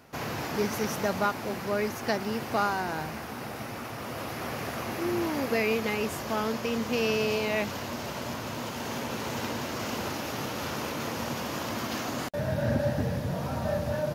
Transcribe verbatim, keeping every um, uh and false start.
This is the back of Burj Khalifa. Ooh, very nice fountain here.